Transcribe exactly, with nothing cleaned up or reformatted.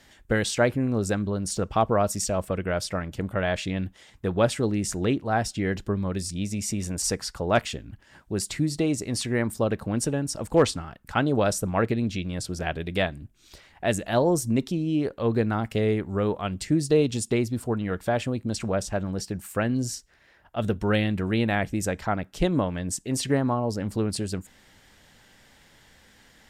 bear a striking resemblance to the paparazzi-style photograph starring Kim Kardashian that West released late last year to promote his Yeezy Season six collection. Was Tuesday's Instagram flood a coincidence? Of course not. Kanye West, the marketing genius, was at it again. As Elle's Nikki Oganake wrote on Tuesday, just days before New York Fashion Week, Mister West had enlisted friends of the brand to reenact these iconic Kim moments. Instagram models, influencers, and